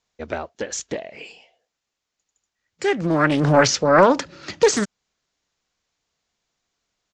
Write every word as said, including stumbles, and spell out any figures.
about this day. Good morning, Horse World. This is